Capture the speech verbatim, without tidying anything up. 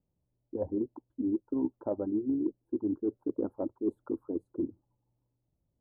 Er hält Pietro Cavallini für den Schöpfer der Francesco-Fresken.